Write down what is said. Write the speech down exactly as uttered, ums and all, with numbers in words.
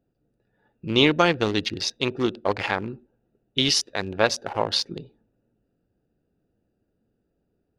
Nearby villages include Ogham, East and West Horsley.